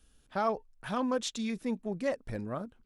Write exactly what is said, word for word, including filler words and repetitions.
How how much do you think we'll get, Penrod?